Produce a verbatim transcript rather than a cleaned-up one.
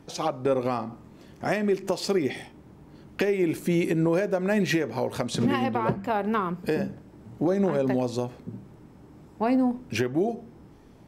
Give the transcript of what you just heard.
سعد درغام عامل تصريح قايل فيه انه هذا منين جابها والخمسة مليون نائب عكار. نعم. ايه وينه هالموظف؟ وينه؟ جابوه؟